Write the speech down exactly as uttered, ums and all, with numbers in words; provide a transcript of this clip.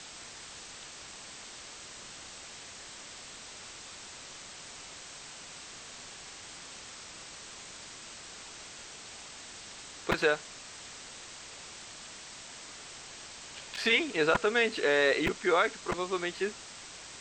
Pois é. Sim, exatamente. É, e o pior é que provavelmente